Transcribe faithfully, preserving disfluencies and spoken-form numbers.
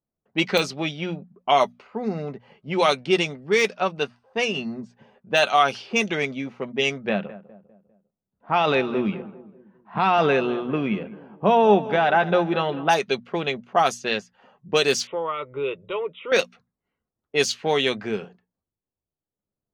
Because when you are pruned, you are getting rid of the things that are hindering you from being better. Hallelujah. Hallelujah. Oh, God, I know we don't like the pruning process, but it's for our good. Don't trip. It's for your good.